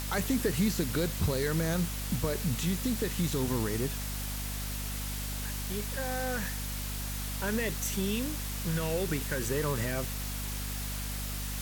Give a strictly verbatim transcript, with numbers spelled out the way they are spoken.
I think that he's a good player, man, but do you think that he's overrated? Uh, on that team, no, because they don't have